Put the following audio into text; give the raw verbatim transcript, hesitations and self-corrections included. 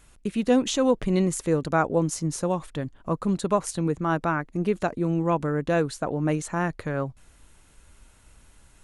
If you don't show up in Innisfield about once in so often, I'll come to Boston with my bag and give that young robber a dose that will make his hair curl.